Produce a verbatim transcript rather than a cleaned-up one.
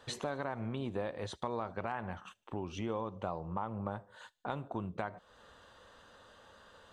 Aquesta gran mida és per la gran explosió del magma en contacte.